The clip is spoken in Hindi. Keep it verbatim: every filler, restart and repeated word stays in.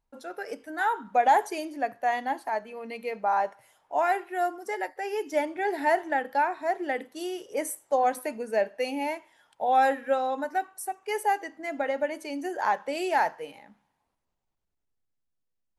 सोचो तो इतना बड़ा चेंज लगता है ना शादी होने के बाद। और अ, मुझे लगता है ये जनरल हर लड़का हर लड़की इस दौर से गुजरते हैं। और अ, मतलब सबके साथ इतने बड़े बड़े चेंजेस आते ही आते हैं।